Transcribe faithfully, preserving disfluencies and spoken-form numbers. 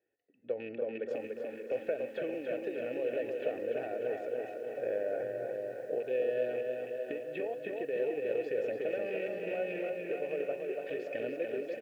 de, de, liksom, liksom, de fem tunga teamen var ju längst fram i det här racet. Eh, och det, det, jag tycker det är roligare att se. Sen kan det, man, man, det har ju varit friskande, men det är